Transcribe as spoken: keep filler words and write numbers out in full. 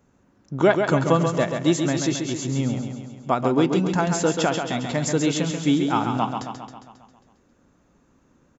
Grab confirms that this message is new, but the waiting time surcharge and cancellation fee are not.